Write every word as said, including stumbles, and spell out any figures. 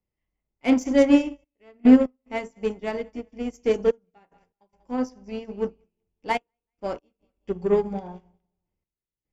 Ancillary revenue has been relatively stable, but of course we would like for it to grow more.